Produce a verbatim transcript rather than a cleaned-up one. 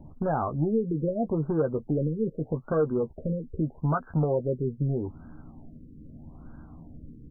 Now, you will be glad to hear that the analysis of phobias cannot teach much more that is new.